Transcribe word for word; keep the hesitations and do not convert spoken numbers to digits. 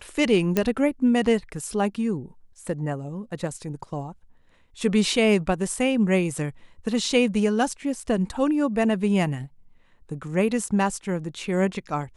fitting that a great medicus like you," said Nello, adjusting the cloth, "should be shaved by the same razor that has shaved the illustrious Antonio Benevieni, the greatest master of the chirurgic art.